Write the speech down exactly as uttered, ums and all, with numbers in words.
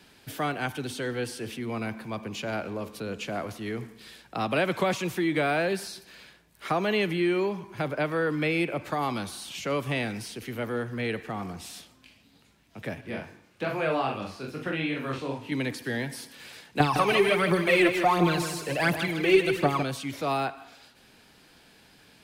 Front after the service, if you want to come up and chat, I'd love to chat with you. Uh, but I have a question for you guys. How many of you have ever made a promise? Show of hands if you've ever made a promise. Okay, yeah, definitely a lot of us. It's a pretty universal human experience. Now, how many of you have ever made a promise, and after you made the promise, you thought,